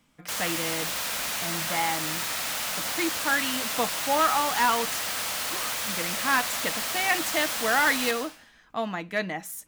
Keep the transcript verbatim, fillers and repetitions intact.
excited. And then the pre-party before All Out. I'm getting hot. Get the fan tip. Where are you? Oh my goodness.